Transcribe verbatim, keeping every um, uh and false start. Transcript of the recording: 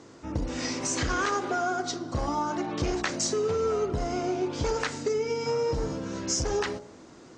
It's how much I'm gonna give to make you feel so